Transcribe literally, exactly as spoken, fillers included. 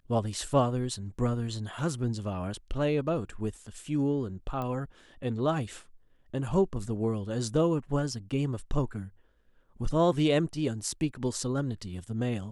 while these fathers and brothers and husbands of ours play about with the fuel and power and life and hope of the world as though it was a game of poker, with all the empty, unspeakable solemnity of the male.